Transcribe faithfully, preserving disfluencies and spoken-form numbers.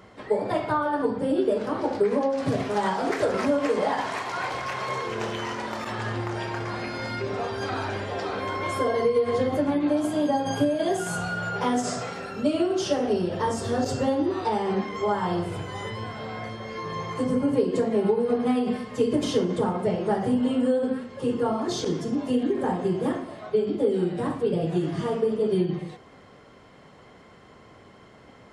Vỗ tay to lên một tí để có một nụ hôn thật là ấn tượng hơn nữa ạ. So ladies and gentlemen, they see that kiss as neutrally as husband and wife. Thưa quý vị, trong ngày vui hôm nay chỉ thực sự trọn vẹn và thiêng liêng hơn khi có sự chứng kiến và dìu dắt đến từ các vị đại diện hai bên gia đình.